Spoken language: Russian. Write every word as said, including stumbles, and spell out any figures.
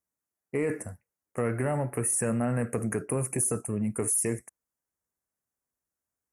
Это — программа профессиональной подготовки сотрудников всех